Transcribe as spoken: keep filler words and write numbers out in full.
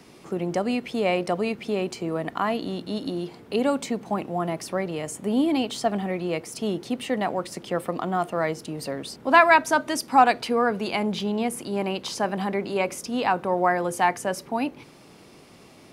including W P A, W P A two, and I E E E eight oh two point one X radius, the E N H seven hundred E X T keeps your network secure from unauthorized users. Well, that wraps up this product tour of the EnGenius E N H seven hundred E X T Outdoor Wireless Access Point.